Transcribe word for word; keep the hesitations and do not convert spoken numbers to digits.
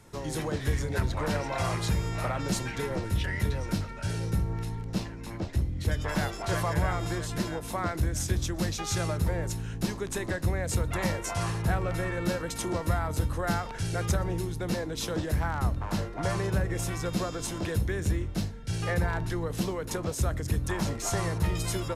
He's away visiting his grandmom's, but I miss him dearly. Check that out. If I rhyme this, you will find this situation shall advance. You could take a glance or dance. Elevated lyrics to arouse a crowd. Now tell me who's the man to show you how. Many legacies of brothers who get busy, and I do it fluid till the suckers get dizzy. Saying peace to the